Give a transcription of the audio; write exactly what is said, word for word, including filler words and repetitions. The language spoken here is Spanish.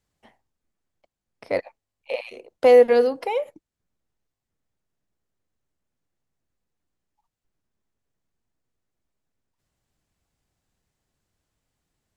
Creo que Pedro Duque.